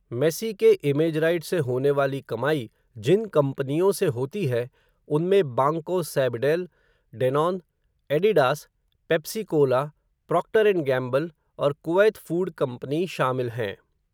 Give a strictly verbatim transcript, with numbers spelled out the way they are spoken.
Messi के image rights से होने वाली कमाई, जिन कंपनियों से होती है, उनमें बांको Sabadell, Danone, Adidas, Pepsi Cola, Procter and Gamble और कुवैत फ़ूड कंपनी शामिल हैं.